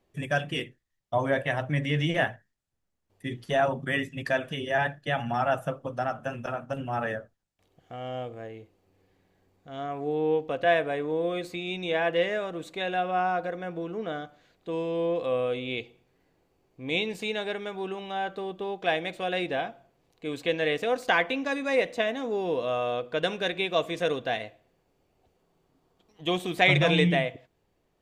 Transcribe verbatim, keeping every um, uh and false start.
निकाल के काव्या के हाथ में दे दिया। फिर क्या वो बेल्ट निकाल के यार क्या मारा, सबको दनादन दनादन मारा यार। हाँ भाई। हाँ वो पता है भाई, वो सीन याद है। और उसके अलावा अगर मैं बोलूँ ना, तो अ, ये मेन सीन अगर मैं बोलूँगा तो तो क्लाइमेक्स वाला ही था, कि उसके अंदर ऐसे। और स्टार्टिंग का भी भाई अच्छा है ना, वो अ, कदम करके एक ऑफिसर होता है जो सुसाइड कर कदम। लेता है।